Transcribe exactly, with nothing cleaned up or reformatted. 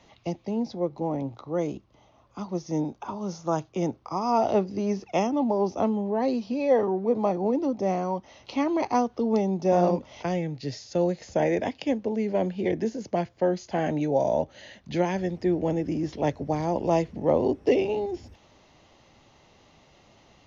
and things were going great. I was in, I was like in awe of these animals. I'm right here with my window down, camera out the window. Um, I am just so excited. I can't believe I'm here. This is my first time, you all, driving through one of these like wildlife road things.